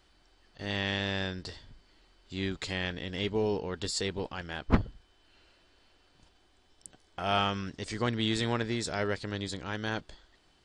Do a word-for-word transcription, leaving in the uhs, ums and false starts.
and you can enable or disable I map. Um, if you're going to be using one of these, I recommend using I map.